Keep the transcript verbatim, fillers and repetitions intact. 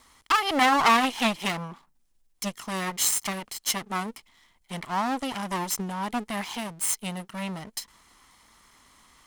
I know I hit him," declared Striped Chipmunk, and all the others nodded their heads in agreement.